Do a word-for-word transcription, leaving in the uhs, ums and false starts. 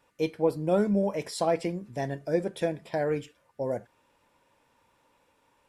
It was no more exciting than an overturned carriage or a